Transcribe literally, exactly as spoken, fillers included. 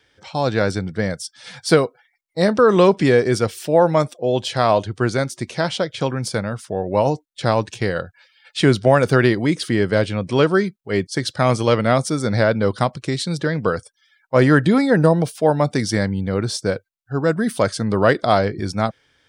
Apologize in advance. So Amberlopia is a four-month-old child who presents to Kashlak Children's Center for Well Child Care. She was born at thirty-eight weeks via vaginal delivery, weighed six pounds eleven ounces, and had no complications during birth. While you were doing your normal four-month exam, you noticed that her red reflex in the right eye is not